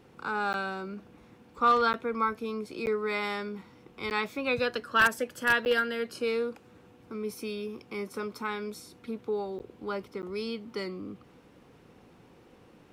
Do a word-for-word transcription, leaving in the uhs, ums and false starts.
um, koala leopard markings, ear rim, and I think I got the classic tabby on there too. Let me see. And sometimes people like to read, then